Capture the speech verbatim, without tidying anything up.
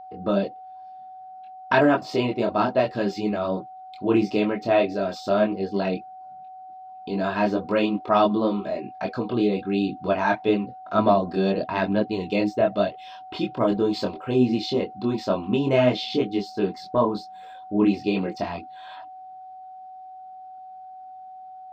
But I don't have to say anything about that because, you know, Woody's Gamertag's uh, son is like, you know, has a brain problem, and I completely agree what happened. I'm all good. I have nothing against that, but people are doing some crazy shit, doing some mean ass shit just to expose Woody's Gamertag.